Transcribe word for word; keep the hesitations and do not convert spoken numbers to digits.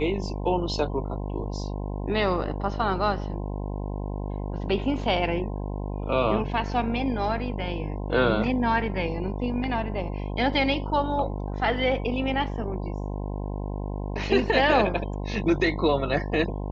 treze ou no século quatorze? Meu, posso falar um negócio? Vou ser bem sincera, hein? Ah. Eu não faço a menor ideia. Ah. Menor ideia. Eu não tenho a menor ideia. Eu não tenho nem como fazer eliminação disso. Então. Não tem como, né?